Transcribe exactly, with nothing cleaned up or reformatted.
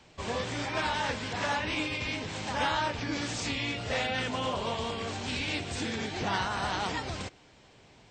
僕が光なくしてもいつか